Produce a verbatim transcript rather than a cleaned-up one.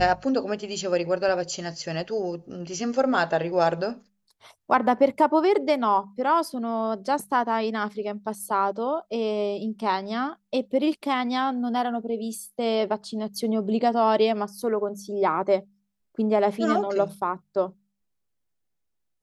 appunto, come ti dicevo riguardo alla vaccinazione, tu mm, ti sei informata al riguardo? Guarda, per Capoverde no, però sono già stata in Africa in passato e in Kenya e per il Kenya non erano previste vaccinazioni obbligatorie, ma solo consigliate, quindi alla fine Ah, non ok. l'ho fatto.